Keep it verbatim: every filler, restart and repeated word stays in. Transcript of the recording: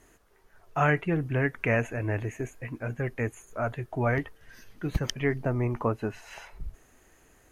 Arterial blood gas analysis and other tests are required to separate the main causes.